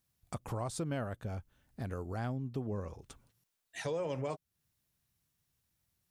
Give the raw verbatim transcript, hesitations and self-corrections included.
across America and around the world. Hello and welcome.